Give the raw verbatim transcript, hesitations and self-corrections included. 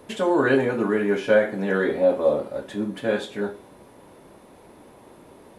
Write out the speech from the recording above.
Store or any other Radio Shack in the area have a, a tube tester?